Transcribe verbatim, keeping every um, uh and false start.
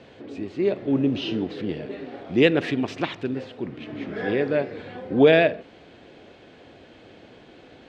سياسية ونمشيوا فيها، لأن في مصلحة الناس الكل باش نمشيوا في هذا. و